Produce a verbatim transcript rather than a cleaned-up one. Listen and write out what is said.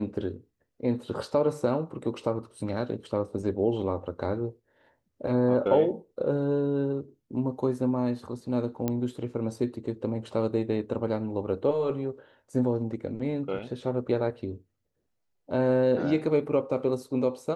entre, entre restauração, porque eu gostava de cozinhar, eu gostava de fazer bolos lá para casa, ah, Ok. ou ah, uma coisa mais relacionada com a indústria farmacêutica, que também gostava da ideia de trabalhar no laboratório, desenvolver medicamentos, Ok. achava piada aquilo. Ah, e Ah, acabei por optar pela segunda opção,